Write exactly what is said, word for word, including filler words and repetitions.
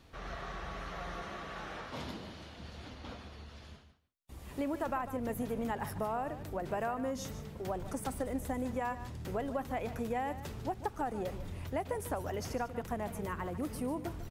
لمتابعة المزيد من الأخبار والبرامج والقصص الإنسانية والوثائقيات والتقارير لا تنسوا الاشتراك بقناتنا على يوتيوب